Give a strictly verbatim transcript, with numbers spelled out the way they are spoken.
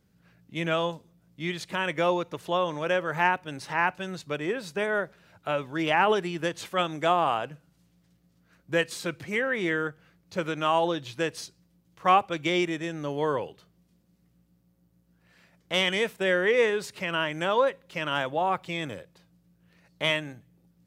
you know, you just kind of go with the flow and whatever happens, happens. But is there a reality that's from God that's superior to the knowledge that's propagated in the world? And if there is, can I know it? Can I walk in it? And